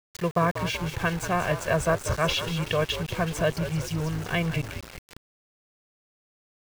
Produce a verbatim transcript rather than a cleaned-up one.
slowakischen Panzer als Ersatz rasch in die deutschen Panzerdivisionen eingegriffen.